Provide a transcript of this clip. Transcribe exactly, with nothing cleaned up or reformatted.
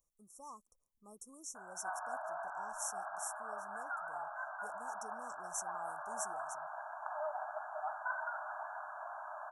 In fact, my tuition was expected to offset the school's milk bill, yet that did not lessen my enthusiasm.